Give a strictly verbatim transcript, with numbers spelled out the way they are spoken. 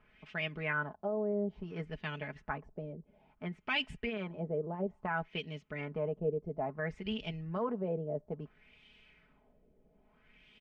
friend Brianna Owens. She is the founder of Spike Spin. And Spike Spin is a lifestyle fitness brand dedicated to diversity and motivating us to be